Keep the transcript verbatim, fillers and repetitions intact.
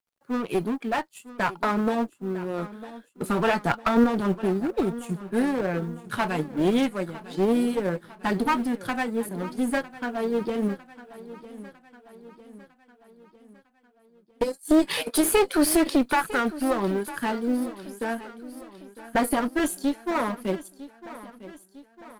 Et donc là, tu as un an pour... Euh, enfin voilà, tu as un an dans le pays et tu peux euh, travailler, voyager. Euh, tu as le droit de travailler, c'est un visa de travail également. Et aussi, tu sais, tous ceux qui partent un peu en Australie, tout ça, bah, c'est un peu ce qu'il faut en fait.